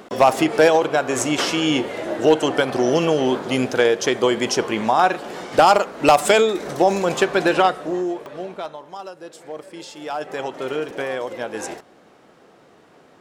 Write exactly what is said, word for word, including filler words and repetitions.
Va fi pe ordinea de zi și votul pentru unul dintre cei doi viceprimari, dar la fel vom începe deja cu munca normală, deci vor fi și alte hotărâri pe ordinea de zi.